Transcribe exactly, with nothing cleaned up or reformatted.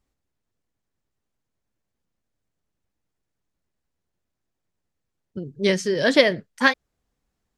嗯，也是，而且他